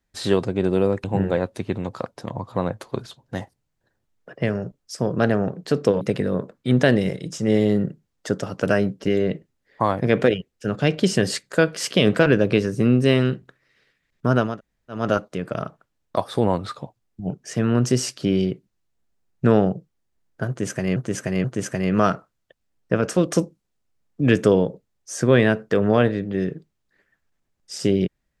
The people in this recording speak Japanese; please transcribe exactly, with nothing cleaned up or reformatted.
市場だけでどれだけ本がやっていけるのかっていうのはわからないところですもんね。でも、そう、まあでも、ちょっとだけど、インターンでいちねんちょっと働いて、はい。なんかやっぱり、その会計士の資格試験受かるだけじゃ全然、まだまだまだっていうか、あ、そうなんですか。もう専門知識の、なんていうんですかね、なんていうんですかね、なんていうんですかね、まあ、やっぱと、取ると、すごいなって思われるし、